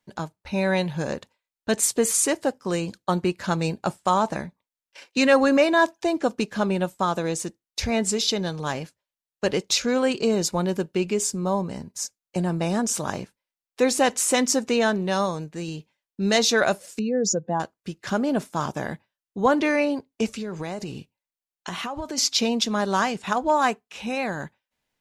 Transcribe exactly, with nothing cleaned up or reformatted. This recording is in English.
of parenthood, but specifically on becoming a father. You know, we may not think of becoming a father as a transition in life, but it truly is one of the biggest moments in a man's life. There's that sense of the unknown, the measure of fears about becoming a father, wondering if you're ready. How will this change my life? How will I care